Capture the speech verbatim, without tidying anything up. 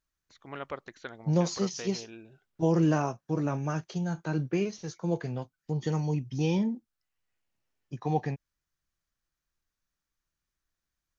Es como la parte externa, como No que sé si protege es el... por la, por la máquina, tal vez, es como que no funciona muy bien y como que